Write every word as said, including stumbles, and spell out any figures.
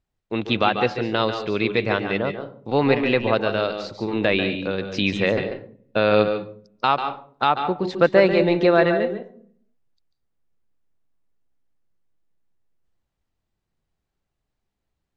उनकी बातें सुनना, उस स्टोरी पे ध्यान देना, वो मेरे लिए बहुत ज्यादा सुकूनदायी चीज है। अ, आप आपको कुछ पता है गेमिंग के बारे में?